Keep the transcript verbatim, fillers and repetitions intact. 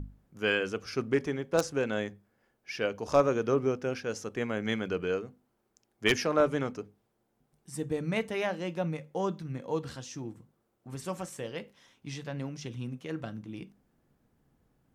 וזה פשוט בלתי נתפס בעיניי, שהכוכב הגדול ביותר שהסרטים האימים מדבר, ואי אפשר להבין אותו. זה באמת היה רגע מאוד מאוד חשוב. ובסוף הסרט יש את הנאום של הינקל באנגלית.